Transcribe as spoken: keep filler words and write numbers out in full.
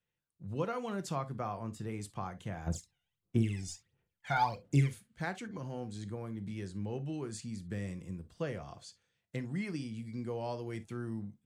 What I want to talk about on today's podcast is how if Patrick Mahomes is going to be as mobile as he's been in the playoffs, and really you can go all the way through